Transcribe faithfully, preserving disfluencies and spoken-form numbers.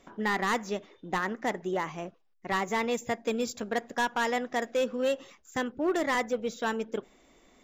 अपना राज्य दान कर दिया है। राजा ने सत्यनिष्ठ व्रत का पालन करते हुए संपूर्ण राज्य विश्वामित्र